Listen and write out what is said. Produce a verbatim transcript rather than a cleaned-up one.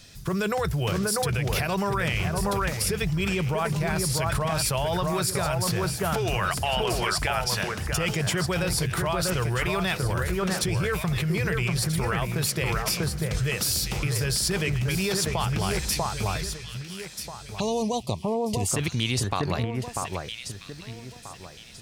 From the Northwoods, From the Northwoods to the Kettle Moraine, Civic Media broadcasts Media across all of Wisconsin, all of Wisconsin for all of Wisconsin. all of Wisconsin. Take a trip with us across the radio network to hear from communities throughout the state. This is the Civic Media Spotlight. Hello and welcome to the Civic Media Spotlight.